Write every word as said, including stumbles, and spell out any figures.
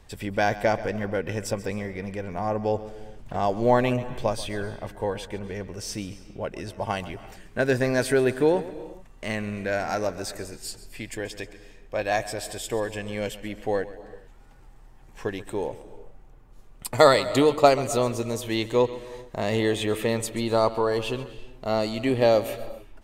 So if you back up and you're about to hit something, you're going to get an audible uh, warning, plus you're, of course, going to be able to see what is behind you. Another thing that's really cool, and uh, I love this because it's futuristic, but access to storage and U S B port, pretty cool. All right, dual climate zones in this vehicle. Uh, here's your fan speed operation. Uh, you do have